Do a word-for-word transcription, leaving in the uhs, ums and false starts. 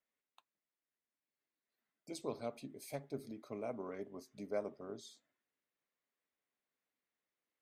This will help you effectively collaborate with developers